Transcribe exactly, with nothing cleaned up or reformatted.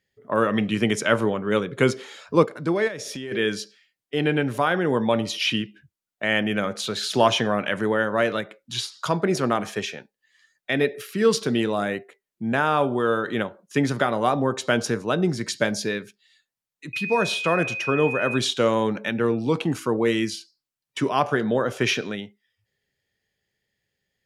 Or, I mean, do you think it's everyone really? Because look, the way I see it is in an environment where money's cheap and, you know, it's just sloshing around everywhere, right? Like just companies are not efficient. And it feels to me like now we're, you know, things have gotten a lot more expensive. Lending's expensive. People are starting to turn over every stone and they're looking for ways to operate more efficiently.